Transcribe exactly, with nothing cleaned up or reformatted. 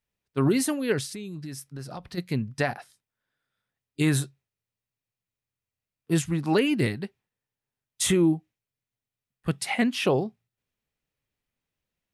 The reason we are seeing this, this uptick in death is, is related to potential